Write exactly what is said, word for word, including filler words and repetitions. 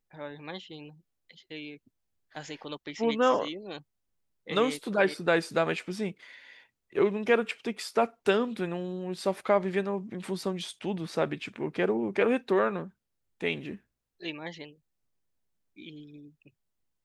Eu imagino. E, assim, quando eu penso em Tipo, não, medicina, não é estudar, que. estudar, estudar, mas tipo assim, eu não quero, tipo, ter que estudar tanto e não só ficar vivendo em função de estudo, sabe? Tipo, eu quero, eu quero retorno, entende? Eu imagino. E.